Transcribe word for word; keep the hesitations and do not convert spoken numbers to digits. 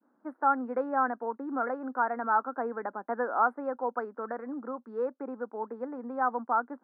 பாகிஸ்தான் இடையேயான போட்டி மழையின் காரணமாக கைவிடப்பட்டது. ஆசிய கோப்பை தொடரின் குரூப் ஏ பிரிவு போட்டியில் இந்தியாவும் பாகிஸ்தான்